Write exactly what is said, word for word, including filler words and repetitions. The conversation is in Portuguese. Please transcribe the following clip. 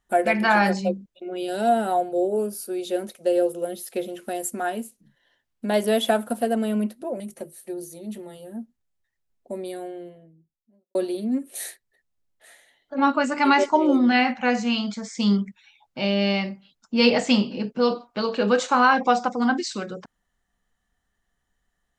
Cardápio de café Verdade. da manhã, almoço e janta, que daí é os lanches que a gente conhece mais. Mas eu achava o café da manhã muito bom, né? Que tava friozinho de manhã. Comia um bolinho. É uma coisa que é E mais comum, beleza. né, pra gente, assim. É, E aí, assim, eu- pelo, pelo que eu vou te falar, eu posso estar falando absurdo,